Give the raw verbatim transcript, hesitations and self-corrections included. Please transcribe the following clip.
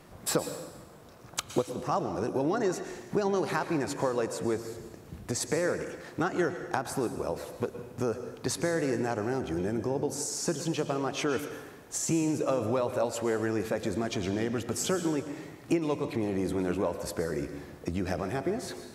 So, what's the problem with it? Well, one is, we all know happiness correlates with disparity. Not your absolute wealth, but the disparity in that around you. And in global citizenship, I'm not sure if scenes of wealth elsewhere really affect you as much as your neighbors, but certainly in local communities when there's wealth disparity, you have unhappiness.